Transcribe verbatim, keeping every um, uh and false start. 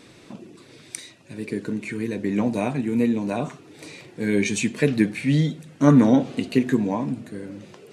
avec euh, comme curé l'abbé Landard, Lionel Landard. Euh, je suis prêtre depuis un an et quelques mois, donc euh,